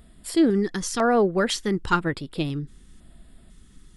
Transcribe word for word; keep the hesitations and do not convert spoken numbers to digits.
Soon a sorrow worse than poverty came.